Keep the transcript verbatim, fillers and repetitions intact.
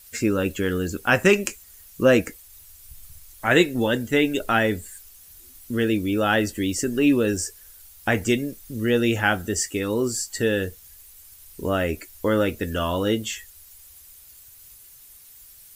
actually like journalism. I think, like, I think one thing I've really realized recently was I didn't really have the skills to, like, or, like, the knowledge